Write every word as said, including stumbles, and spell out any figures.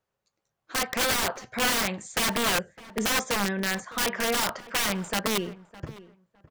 Hikayat Perang Sabi is also known as Hikayat Perang Sabi.